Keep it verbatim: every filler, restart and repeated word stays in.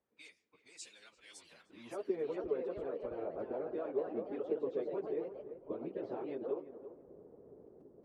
Esa es la gran pregunta. Y yo te voy a aprovechar para, para aclararte algo y quiero ser consecuente con mi pensamiento.